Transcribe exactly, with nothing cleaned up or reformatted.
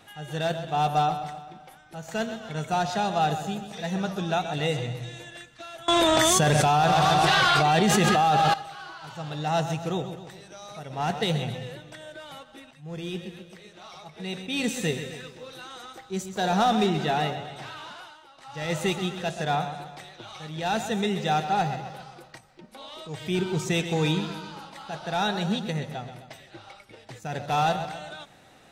हजरत बाबा हसन रजा शाह वारसी रहमतुल्लाह अलैह सरकार वारिस पाक अज़मल्लाह जिक्रो फरमाते हैं, मुरीद अपने पीर से इस तरह मिल जाए जैसे कि कतरा दरिया से मिल जाता है, तो फिर उसे कोई कतरा नहीं कहता। सरकार